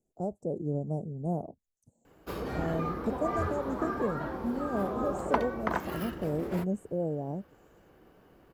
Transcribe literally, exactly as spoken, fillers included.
update you and let you know. Um, but then that got me thinking, yeah, there's so much soccer in this area.